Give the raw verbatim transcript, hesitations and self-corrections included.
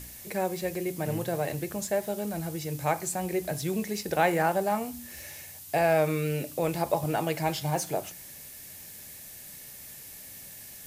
habe ich ja gelebt. Meine Mutter war Entwicklungshelferin. Dann habe ich in Pakistan gelebt als Jugendliche, drei Jahre lang. Ähm, und habe auch einen amerikanischen Highschool-Abschluss.